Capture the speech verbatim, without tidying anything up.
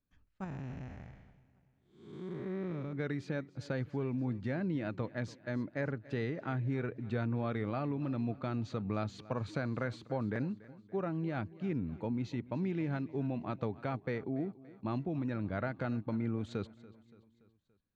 Riset Saiful Mujani atau S M R C akhir Januari lalu menemukan sebelas persen responden kurang yakin Komisi Pemilihan Umum atau K P U mampu menyelenggarakan pemilu sesuai